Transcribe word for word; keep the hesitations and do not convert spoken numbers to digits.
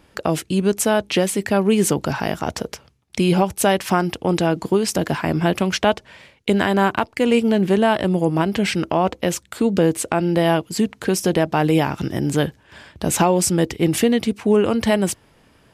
auf Ibiza Jessica Rizzo geheiratet. Die Hochzeit fand unter größter Geheimhaltung statt, in einer abgelegenen Villa im romantischen Ort Escúbal an der Südküste der Baleareninsel. Das Haus mit Infinity Pool und Tennis